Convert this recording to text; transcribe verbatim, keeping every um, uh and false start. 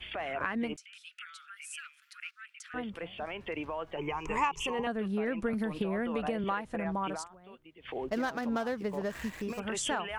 offerte espressamente rivolte agli under Perhaps in another year, bring her here and begin life in a modest way, and let my mother visit us and see for herself.